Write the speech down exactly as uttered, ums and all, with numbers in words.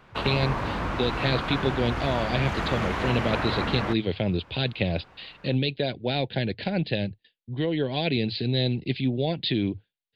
can that has people going, oh, I have to tell my friend about this. I can't believe I found this podcast, and make that wow kind of content, grow your audience. And then if you want to